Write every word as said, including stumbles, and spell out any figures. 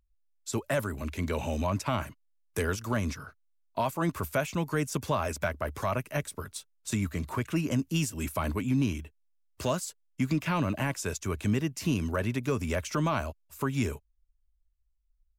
so everyone can go home on time. There's Grainger, offering professional-grade supplies backed by product experts so you can quickly and easily find what you need. Plus, you can count on access to a committed team ready to go the extra mile for you.